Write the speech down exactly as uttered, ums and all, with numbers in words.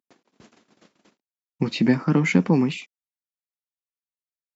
У тебя хорошая помощь.